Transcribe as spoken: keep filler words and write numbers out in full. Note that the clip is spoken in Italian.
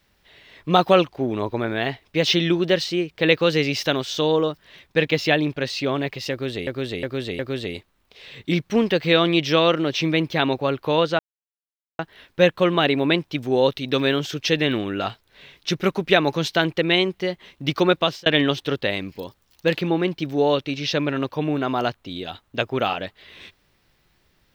Ma a qualcuno, come me, piace illudersi che le cose esistano solo perché si ha l'impressione che sia così, sia così, sia così, sia così. Il punto è che ogni giorno ci inventiamo qualcosa per colmare i momenti vuoti dove non succede nulla. Ci preoccupiamo costantemente di come passare il nostro tempo, perché i momenti vuoti ci sembrano come una malattia da curare.